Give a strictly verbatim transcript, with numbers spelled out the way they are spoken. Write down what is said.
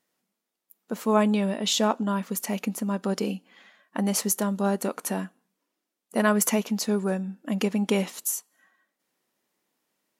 Before I knew it, a sharp knife was taken to my body, and this was done by a doctor. Then I was taken to a room and given gifts.